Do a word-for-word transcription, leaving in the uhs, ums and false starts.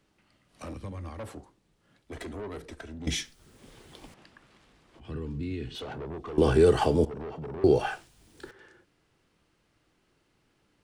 انا طبعا اعرفه، لكن هو ما يفتكرنيش. محرم بيه صاحب ابوك الله يرحمه، الروح بالروح.